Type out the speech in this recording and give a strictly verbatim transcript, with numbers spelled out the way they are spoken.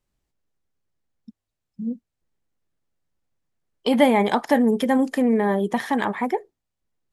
ايه ده؟ يعني اكتر من كده ممكن يتخن او حاجة؟